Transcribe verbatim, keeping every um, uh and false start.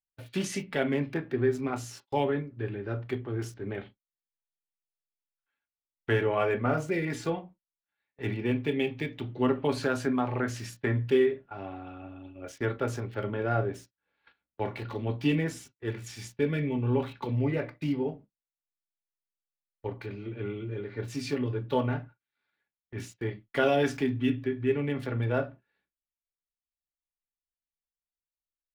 Físicamente te ves más joven de la edad que puedes tener. Pero además de eso, evidentemente tu cuerpo se hace más resistente a ciertas enfermedades, porque como tienes el sistema inmunológico muy activo, porque el, el- el ejercicio lo detona, este, cada vez que vi- te- viene una enfermedad,